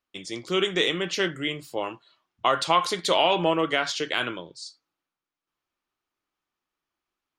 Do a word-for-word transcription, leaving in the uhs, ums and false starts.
including the immature green form, are toxic to all monogastric animals.